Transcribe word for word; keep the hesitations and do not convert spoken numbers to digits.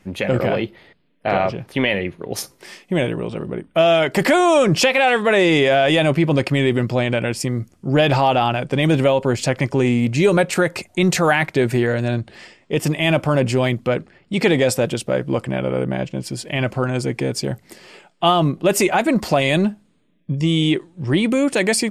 generally. Okay. Gotcha. Uh, humanity rules. Humanity rules, everybody. Uh, Cocoon, check it out, everybody. Uh, yeah, no, people in the community have been playing it. I seem red hot on it. The name of the developer is technically Geometric Interactive here, and then it's an Annapurna joint, but you could have guessed that just by looking at it. I'd imagine it's as Annapurna as it gets here. Um, let's see. I've been playing the reboot, I guess you